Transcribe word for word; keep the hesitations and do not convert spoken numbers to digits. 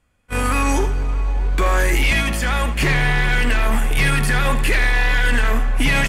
But you don't care, no, you don't care, no, you